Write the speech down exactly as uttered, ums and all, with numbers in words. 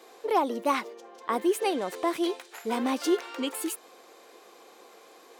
Realidad. À Disneyland Paris, la magie n'existe